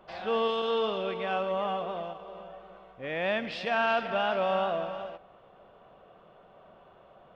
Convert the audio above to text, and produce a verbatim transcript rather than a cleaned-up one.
سوگوار امشب برا